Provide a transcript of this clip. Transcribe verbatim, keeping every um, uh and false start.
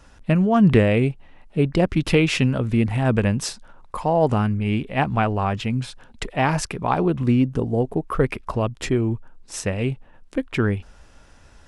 And one day a deputation of the inhabitants called on me at my lodgings to ask if I would lead the local cricket club to, say, victory.